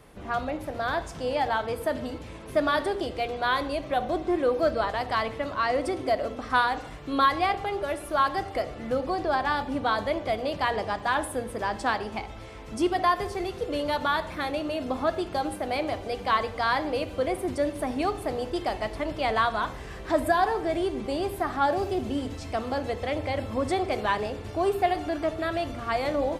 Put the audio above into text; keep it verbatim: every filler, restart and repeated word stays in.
ब्राह्मण समाज के अलावे सभी समाजों के गणमान्य प्रबुद्ध लोगों द्वारा कार्यक्रम आयोजित कर उपहार माल्यार्पण कर स्वागत कर लोगों द्वारा अभिवादन करने का लगातार सिलसिला जारी है। जी बताते चले कि बेंगाबाद थाने में बहुत ही कम समय में अपने कार्यकाल में पुलिस जन सहयोग समिति का गठन के अलावा हजारों गरीब बेसहारों के बीच कंबल वितरण कर भोजन करवाने, कोई सड़क दुर्घटना में घायल हो